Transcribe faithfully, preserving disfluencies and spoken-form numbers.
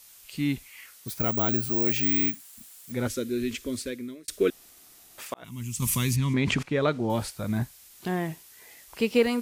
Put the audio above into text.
que os trabalhos hoje, graças a Deus, a gente consegue não escolher. A Maju só faz realmente o que ela gosta, né? É. Porque querendo